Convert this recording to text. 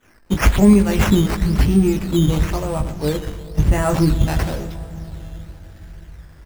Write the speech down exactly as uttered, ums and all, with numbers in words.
Its formulation was continued in their follow-up work, A Thousand Plateaus.